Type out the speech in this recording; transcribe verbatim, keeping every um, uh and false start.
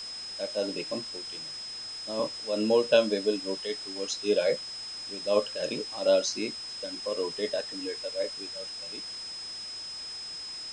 that has become forty-nine. Now, one more time we will rotate towards the right without carry. R R C stand for rotate accumulator right without carry.